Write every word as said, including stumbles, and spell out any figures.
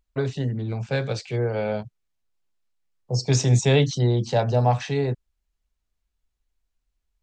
le film. Ils l'ont fait parce que euh, parce que c'est une série qui, qui a bien marché.